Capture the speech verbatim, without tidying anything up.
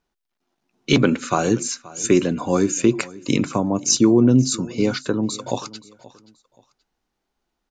Ebenfalls fehlen häufig die Informationen zum Herstellungsort.